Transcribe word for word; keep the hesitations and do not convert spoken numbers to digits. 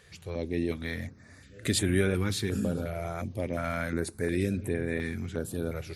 Todo aquello que, que sirvió de base para, para el expediente de, vamos a decir, de la